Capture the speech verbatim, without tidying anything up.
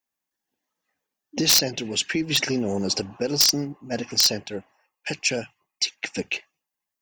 This center was previously known as the Belzin Medical Center Petah Tikva.